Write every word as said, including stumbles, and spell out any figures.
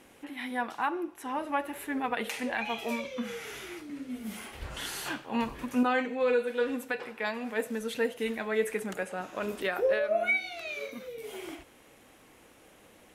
Ja, hier am Abend zu Hause weiter filmen, aber ich bin einfach um, um neun Uhr oder so, glaube ich, ins Bett gegangen, weil es mir so schlecht ging, aber jetzt geht es mir besser. Und ja, ähm...